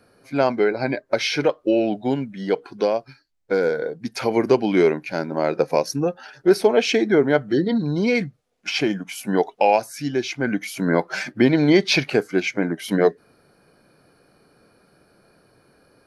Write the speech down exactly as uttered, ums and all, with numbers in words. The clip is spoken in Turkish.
falan böyle hani aşırı olgun bir yapıda e, bir tavırda buluyorum kendimi her defasında. Ve sonra şey diyorum ya benim niye şey lüksüm yok? Asileşme lüksüm yok. Benim niye çirkefleşme lüksüm yok?